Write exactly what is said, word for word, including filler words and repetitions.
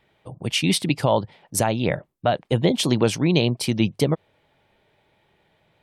which used to be called Zaire, but eventually was renamed to the Democratic